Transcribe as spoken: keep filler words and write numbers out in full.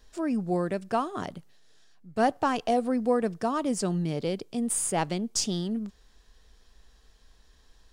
every word of God. But by every word of God is omitted in seventeen